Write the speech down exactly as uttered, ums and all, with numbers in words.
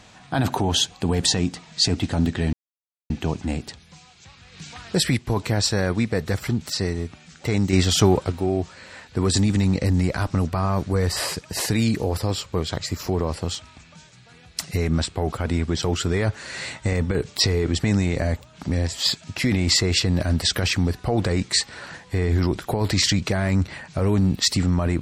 And of course, the website celtic underground dot net. This week's podcast is a wee bit different. Uh, ten days or so ago, there was an evening in the Admiral Bar with three authors. Well, it was actually four authors. Uh, Mister Paul Cuddy was also there, uh, but uh, it was mainly a, a Q and A session and discussion with Paul Dykes, uh, who wrote The Quality Street Gang, our own Stephen Murray